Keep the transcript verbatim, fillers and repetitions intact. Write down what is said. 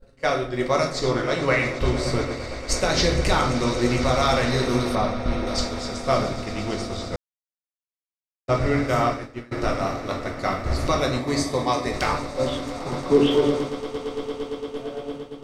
mercato di riparazione la Juventus sta cercando di riparare gli errori fatti la scorsa estate, perché di questo si tratta. La priorità è diventata l'attaccante. Si parla di questo mal d'età.